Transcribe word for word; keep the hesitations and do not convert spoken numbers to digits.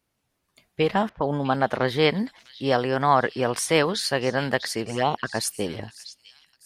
Pere fou nomenat regent i Elionor i els seus s'hagueren d'exiliar a Castella.